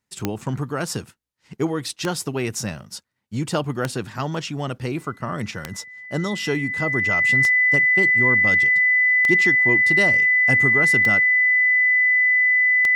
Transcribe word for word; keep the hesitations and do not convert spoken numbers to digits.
tool from Progressive. It works just the way it sounds. You tell Progressive how much you want to pay for car insurance, and they'll show you coverage options that fit your budget. Get your quote today at progressive dot com.